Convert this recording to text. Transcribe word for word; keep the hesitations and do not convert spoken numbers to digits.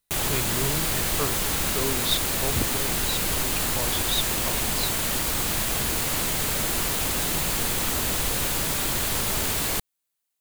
between Moon and Earth goes both ways, which causes currents.